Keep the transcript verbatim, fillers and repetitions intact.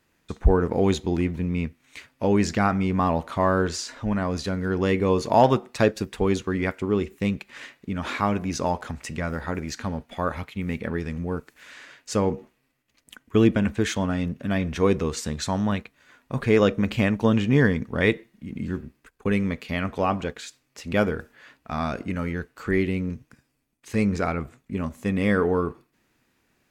supportive, always believed in me, always got me model cars when I was younger, Legos, all the types of toys where you have to really think, you know, how do these all come together? How do these come apart? How can you make everything work? So really beneficial, and I and I enjoyed those things. So I'm like, okay, like mechanical engineering, right? You're putting mechanical objects together. Uh, you know, you're creating things out of, you know, thin air, or